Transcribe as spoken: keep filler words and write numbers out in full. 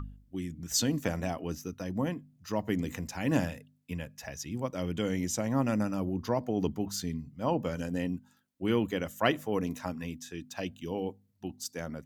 we soon found out was that they weren't dropping the container in at Tassie. What they were doing is saying, oh, no, no, no, we'll drop all the books in Melbourne and then we'll get a freight forwarding company to take your books down to